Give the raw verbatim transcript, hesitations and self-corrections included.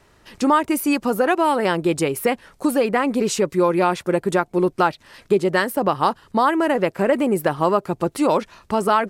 Cumartesiyi pazara bağlayan gece ise kuzeyden giriş yapıyor yağış bırakacak bulutlar. Geceden sabaha Marmara ve Karadeniz'de hava kapatıyor, pazar